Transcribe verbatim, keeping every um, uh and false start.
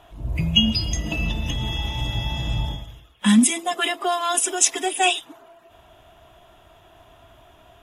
安全なご旅行をお過ごしください。